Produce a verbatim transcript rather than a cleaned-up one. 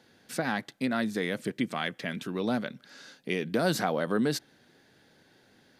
fact in Isaiah fifty-five, ten through eleven. It does, however, miss